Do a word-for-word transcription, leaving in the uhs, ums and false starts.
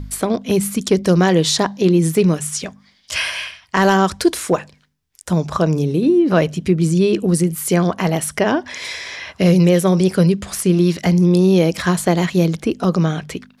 sons ainsi que Thomas le chat et les émotions. Alors, toutefois, ton premier livre a été publié aux éditions Alaska, une maison bien connue pour ses livres animés grâce à la réalité augmentée.